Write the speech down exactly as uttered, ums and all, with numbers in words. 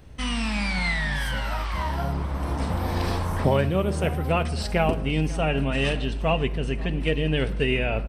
Well, I noticed I forgot to scout the inside of my edges, probably because I couldn't get in there with the uh,